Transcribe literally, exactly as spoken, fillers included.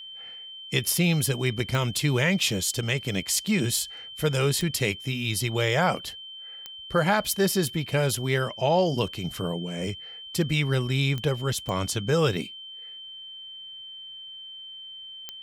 It seems that we've become too anxious to make an excuse for those who take the easy way out. Perhaps this is because we are all looking for a way to be relieved of responsibility.